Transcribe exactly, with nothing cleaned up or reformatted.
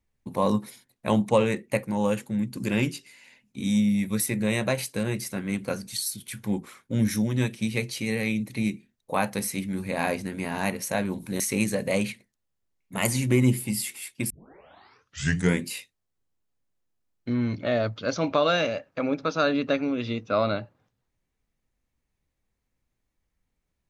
São Paulo é um polo tecnológico muito grande e você ganha bastante também por causa disso. Tipo, um júnior aqui já tira entre quatro a seis mil reais na minha área, sabe? Um pleno seis a dez, mais os benefícios que são gigantes. Hum, é, é, São Paulo é, é muito passada de tecnologia e tal, né?